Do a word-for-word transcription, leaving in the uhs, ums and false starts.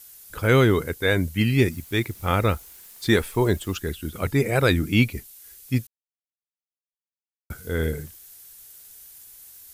kræver jo, at der er en vilje i begge parter til at få en tostatsløsning, og det er der jo ikke. De, øh,